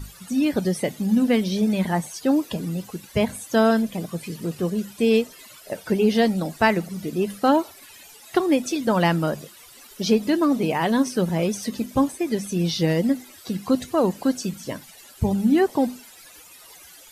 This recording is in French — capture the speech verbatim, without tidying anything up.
dire de cette nouvelle génération qu'elle n'écoute personne, qu'elle refuse l'autorité, que les jeunes n'ont pas le goût de l'effort. Qu'en est-il dans la mode? J'ai demandé à Alain Soreille ce qu'il pensait de ces jeunes qu'il côtoie au quotidien, pour mieux comprendre